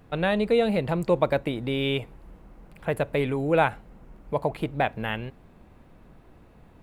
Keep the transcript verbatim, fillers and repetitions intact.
ตอนหน้านี้ก็ยังเห็นทำตัวปกติดีใครจะไปรู้ล่ะว่าเขาคิดแบบนั้น